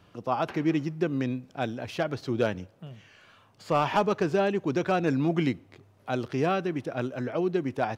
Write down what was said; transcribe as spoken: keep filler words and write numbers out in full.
قطاعات كبيرة جدا من الشعب السوداني صاحب كذلك، وده كان المقلق القيادة بتاع العودة بتاعت